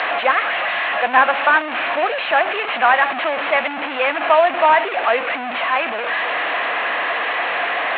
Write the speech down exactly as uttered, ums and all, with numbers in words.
Jack. Got another fun sporty show for you tonight up until seven p m, followed by the Open Table.